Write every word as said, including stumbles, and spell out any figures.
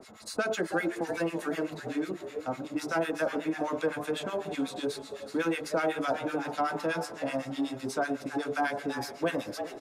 such a grateful thing for him to do. Um, he decided that would be more beneficial. He was just really excited about doing the contest, and he decided to give back his winnings.